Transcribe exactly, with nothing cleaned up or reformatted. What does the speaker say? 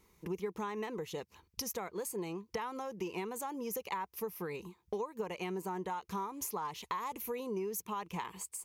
With your Prime membership. To start listening, download the Amazon Music app for free or go to amazon.com slash ad-free news podcasts.